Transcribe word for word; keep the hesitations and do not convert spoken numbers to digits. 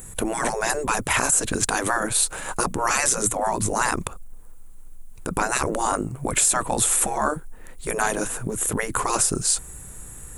To mortal men by passages diverse uprises the world's lamp, but by that one which circles four uniteth with three crosses.